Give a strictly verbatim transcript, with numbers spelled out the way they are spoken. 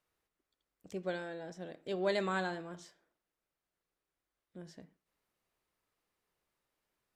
Tipo la, la cerve- Y huele mal además. No sé.